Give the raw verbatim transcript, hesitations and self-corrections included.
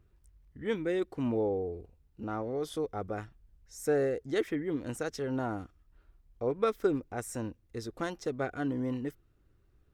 Wim bɛyɛ kumoo na wo so aba. Sɛ yɛhwɛ wim nsakyere na ɔbɛba fam asen esukwankyɛba anowin ne